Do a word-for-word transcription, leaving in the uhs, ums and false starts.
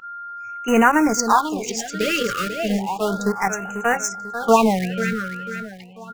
The anonymous author is today often referred to as the first grammarian.